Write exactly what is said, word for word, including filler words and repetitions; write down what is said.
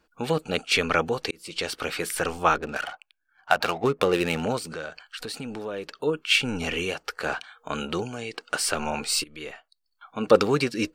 Вот над чем работает сейчас профессор Вагнер. А другой половиной мозга, что с ним бывает очень редко, он думает о самом себе. Он подводит итог